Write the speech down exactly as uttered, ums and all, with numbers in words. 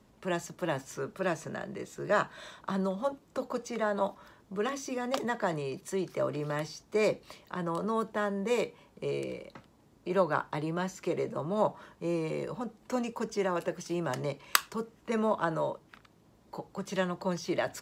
プラスプラスプラスなんですが、あのほんとこちらのブラシがね中についておりまして、あの濃淡で、えー、色がありますけれども、えー、本当にこちら私今ねとってもあの こ, こちらのコンシーラー